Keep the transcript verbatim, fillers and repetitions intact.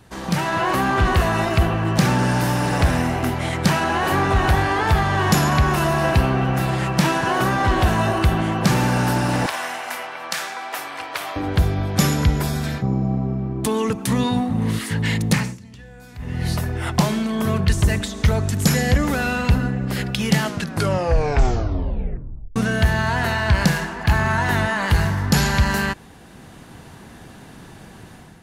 Drugs, et cetera. Get out the door.